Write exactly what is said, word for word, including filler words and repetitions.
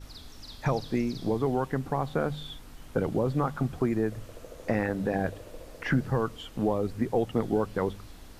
Healthy was a work in process, that it was not completed, and that Truth Hurts was the ultimate work that was